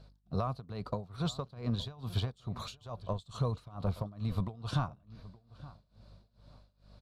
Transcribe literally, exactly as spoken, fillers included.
Later bleek overigens dat hij in dezelfde verzetsgroep zat als de grootvader van mijn lieve blonde Ga.